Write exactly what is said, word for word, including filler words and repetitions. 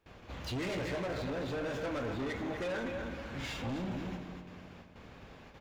Sí, las cámaras, ¿no? Son las cámaras. ¿Y cómo quedan? ¿Mm?